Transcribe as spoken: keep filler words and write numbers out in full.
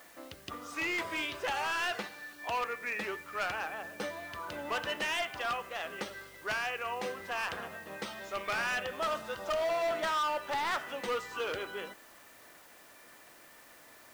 C B time ought to be a crime, but tonight y'all got here right on time. Somebody must have told y'all pastor was serving